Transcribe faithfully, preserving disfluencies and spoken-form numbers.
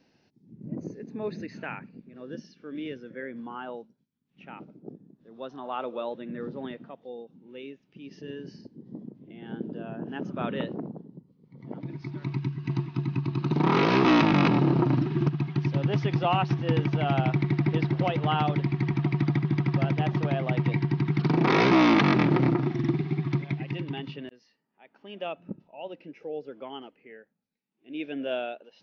It's, it's mostly stock. You know, this for me is a very mild chop. There wasn't a lot of welding. There was only a couple lathe pieces, and, uh, and that's about it. And I'm going to start. So this exhaust is, uh, is quite loud, but that's the way I like it. What I didn't mention is I cleaned up, all the controls are gone up here, and even the, the